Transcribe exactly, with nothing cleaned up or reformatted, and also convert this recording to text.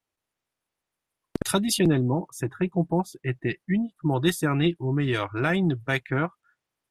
Traditionnellement, cette récompense était uniquement décernée au meilleur linebacker.